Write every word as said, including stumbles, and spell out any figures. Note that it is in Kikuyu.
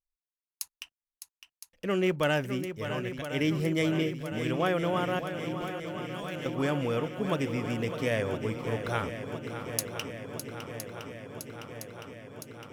ino ni mbarathi iri ihenya-ini mwiri wayo ni waraka guoya mweru kuma githithine kiayo guikuruka